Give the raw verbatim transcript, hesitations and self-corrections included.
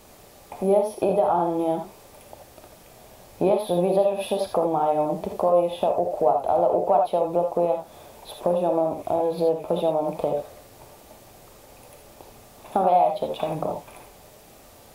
Jest idealnie. Jezu, widzę, że wszystko mają, tylko jeszcze układ, ale układ się odblokuje z poziomem, z poziomem tych. No wiecie czego.